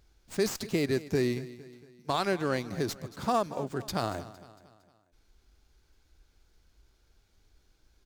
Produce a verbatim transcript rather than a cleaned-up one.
sophisticated the monitoring has become over time.